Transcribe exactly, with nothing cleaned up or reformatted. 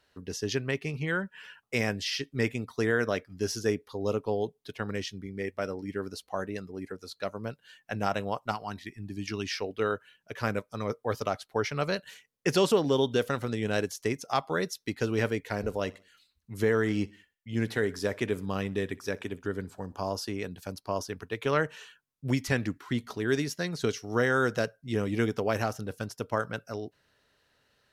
decision making here, and sh- making clear like this is a political determination being made by the leader of this party and the leader of this government, and not not wanting to individually shoulder a kind of unorthodox portion of it. It's also a little different from the United States operates, because we have a kind of like very unitary executive minded, executive driven foreign policy and defense policy in particular. We tend to pre-clear these things, so it's rare that you know you don't get the White House and Defense Department